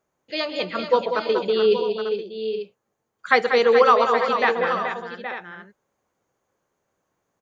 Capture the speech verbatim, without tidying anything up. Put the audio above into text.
ก็ยังเห็นทำตัวปกติดีใครจะไปรู้หรอว่าเขาคิดแบบนั้น